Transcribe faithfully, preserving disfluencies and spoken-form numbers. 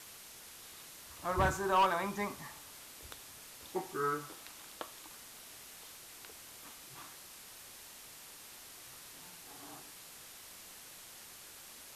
Har du bare siddet og lavet ingenting? Okay.